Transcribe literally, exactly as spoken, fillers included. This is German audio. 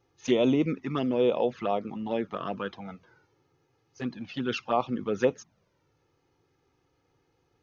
Sie erleben immer neue Auflagen und Neubearbeitungen, sind in viele Sprachen übersetzt